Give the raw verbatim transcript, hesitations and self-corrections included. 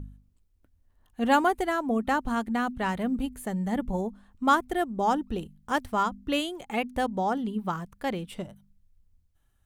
રમતના મોટાભાગના પ્રારંભિક સંદર્ભો માત્ર બોલ પ્લે અથવા પ્લેઇંગ એટ ધ બોલની વાત કરે છે.